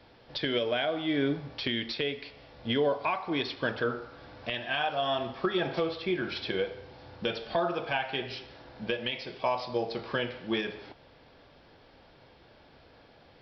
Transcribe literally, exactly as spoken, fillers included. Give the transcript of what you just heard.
to allow you to take your aqueous printer and add on pre and post heaters to it. That's part of the package that makes it possible to print with